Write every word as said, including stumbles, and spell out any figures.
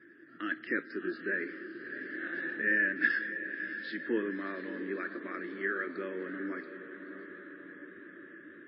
Aunt kept to this day. And she pulled them out on me like about a year ago, and I'm like,